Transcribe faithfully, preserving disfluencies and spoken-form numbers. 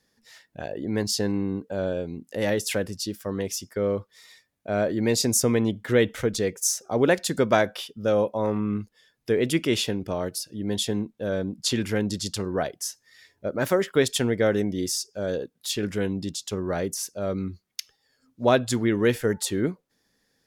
Uh, you mentioned um, A I strategy for Mexico. Uh, you mentioned so many great projects. I would like to go back, though, on the education part. You mentioned um, children digital rights. Uh, my first question regarding these uh, children digital rights, um, what do we refer to?